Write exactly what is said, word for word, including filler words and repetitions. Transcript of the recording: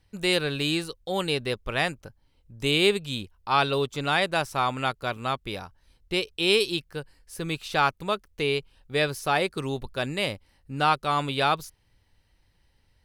they release होने दे परैंत्त, देव गी आलोचनाएं दा सामना करना पेआ ते एह् इक समीक्षात्मक ते व्यावसायिक रूप कन्नै नाकामयाब